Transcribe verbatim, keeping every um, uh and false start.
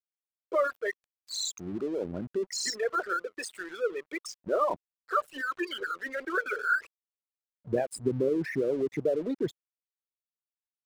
Perfect. Strudel Olympics? You never heard of the Strudel Olympics? No. Have you been living under a lurk? That's the Mo Show, which about a week or so